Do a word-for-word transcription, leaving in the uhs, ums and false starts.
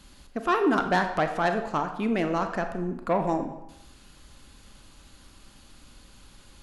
If I'm not back by five o'clock, you may lock up and go home.